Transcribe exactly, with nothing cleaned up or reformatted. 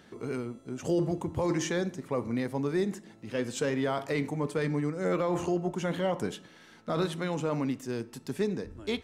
Uh, schoolboekenproducent, ik geloof meneer Van der Wind, die geeft het C D A één komma twee miljoen euro. Schoolboeken zijn gratis. Nou, dat is bij ons helemaal niet uh, te, te vinden. Nee. Ik